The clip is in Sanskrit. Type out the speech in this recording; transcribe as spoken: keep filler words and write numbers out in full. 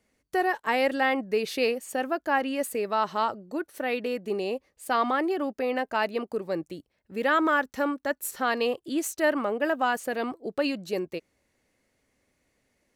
उत्तर ऐर्लैण्ड् देशे सर्वकारीयसेवाः गुड् फ्रैडे दिने सामान्यरूपेण कार्यं कुर्वन्ति, विरामार्थं तत्स्थाने ईस्टर् मङ्गलवासरम् उपयुज्यन्ते।